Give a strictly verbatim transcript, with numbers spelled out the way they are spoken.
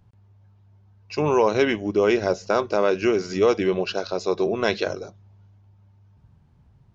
چون راهبی بودایی هستم توجه زیادی به مشخصات او نکردم.